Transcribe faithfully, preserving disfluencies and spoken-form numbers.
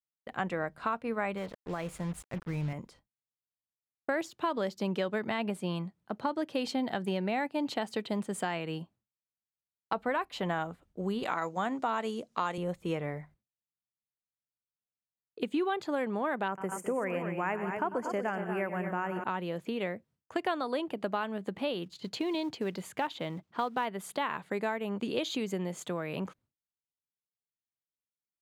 under a copyrighted licensed agreement. First published in Gilbert Magazine, a publication of the American Chesterton Society. A production of We Are One Body Audio Theater. If you want to learn more about this story and why we published it on We Are One Body Audio Theater, click on the link at the bottom of the page to tune in to a discussion held by the staff regarding the issues in this story,